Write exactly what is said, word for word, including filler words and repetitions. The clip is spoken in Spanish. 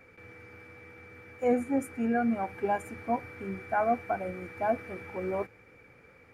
Es de estilo neoclásico, pintado para imitar el color del cielo.